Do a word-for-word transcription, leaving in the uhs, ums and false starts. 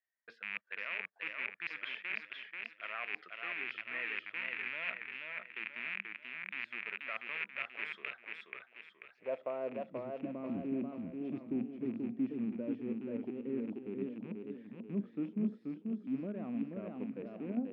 материал, който описваше работата и ежедневието на един изобретател на кусове. Сега това е чисто екзотично, даже леко езотерично, но всъщност има реално такава професия.